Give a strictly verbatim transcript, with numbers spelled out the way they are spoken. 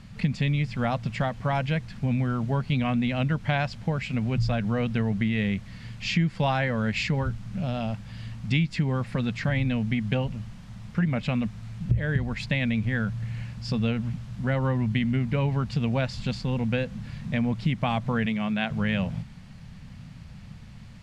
continue throughout the Trop project. When we're working on the underpass portion of Woodside Road, there will be a shoe fly or a short uh, detour for the train that will be built pretty much on the area we're standing here. So the railroad will be moved over to the west just a little bit, and we'll keep operating on that rail.